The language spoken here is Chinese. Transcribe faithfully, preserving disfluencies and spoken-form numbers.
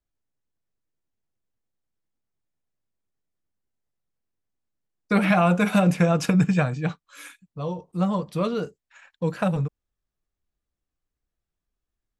对啊，对啊，对啊，真的想笑。然后，然后主要是我看很多。